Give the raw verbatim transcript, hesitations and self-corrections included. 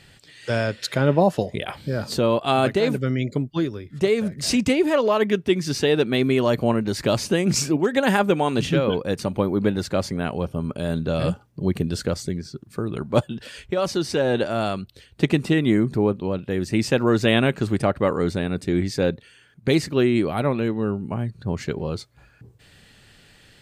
That's kind of awful. Yeah. Yeah. So, uh, Dave, kind of, I mean, completely. Dave, see, Dave had a lot of good things to say that made me like want to discuss things. We're going to have them on the show at some point. We've been discussing that with him, and uh, yeah. we can discuss things further. But he also said, um, to continue to what, what Dave was, he said Rosanna, because we talked about Rosanna too. He said, basically, I don't know where my whole shit was.